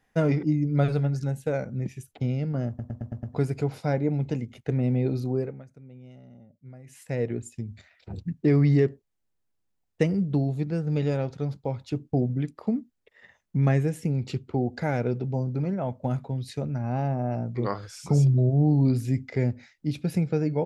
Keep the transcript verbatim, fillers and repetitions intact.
Não, e, e mais ou menos nessa, nesse esquema, coisa que eu faria muito ali, que também é meio zoeira, mas também é mais sério, assim. Eu ia, sem dúvidas, melhorar o transporte público, mas assim, tipo, cara, do bom e do melhor, com ar-condicionado, com Nossa. música, e tipo assim, fazer igual